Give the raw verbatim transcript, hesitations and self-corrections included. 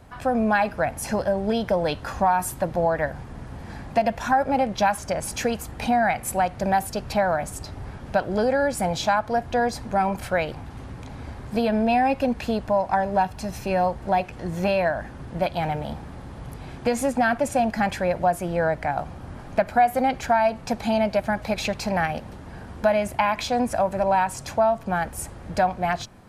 For migrants who illegally cross the border. The Department of Justice treats parents like domestic terrorists, but looters and shoplifters roam free. The American people are left to feel like they're the enemy. This is not the same country it was a year ago. The president tried to paint a different picture tonight, but his actions over the last twelve months don't match.